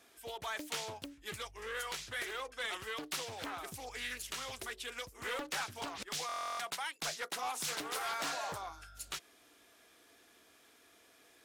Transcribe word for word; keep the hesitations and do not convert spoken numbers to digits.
four by four, you look real big, real big, and real tall. Huh. Your forty inch wheels make you look real dapper. You work a bank, but your car's a rapper.